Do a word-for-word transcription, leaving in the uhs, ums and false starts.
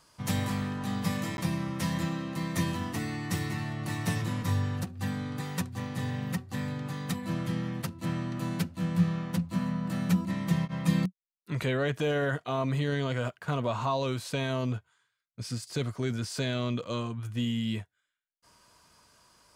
Okay, right there, I'm hearing like a kind of a hollow sound. This is typically the sound of the